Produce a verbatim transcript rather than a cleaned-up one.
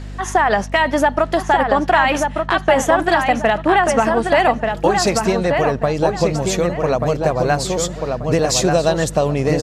a las calles a protestar contra ICE a pesar de las temperaturas bajo cero. Hoy se extiende por el país la conmoción por la muerte a balazos de la ciudadana estadounidense